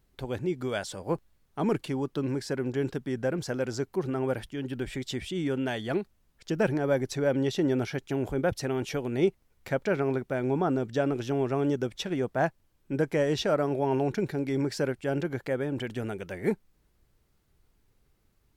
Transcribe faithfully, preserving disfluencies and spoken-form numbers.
토가니 그와서 아무르키 우튼 믹서름 젠트피 다름 살르 즈쿠르 나와르 쩐지도 식칩시 연나양 찌다르가 바게 츠밤니신 연나셔충 혼밥 체랑 쇼그니 갑자 장력 방고만 납자는 종 랑니 덥치기 요파 ndaka isha rangwang longchung kangi mixer of janjig kabem jerjonang da